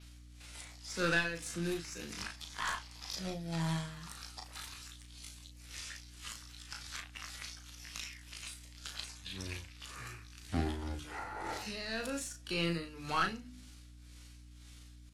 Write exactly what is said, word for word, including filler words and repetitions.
so that it's loosened. Yeah. Tear the skin in one,